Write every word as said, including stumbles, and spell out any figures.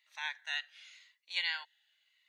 The fact that, you know,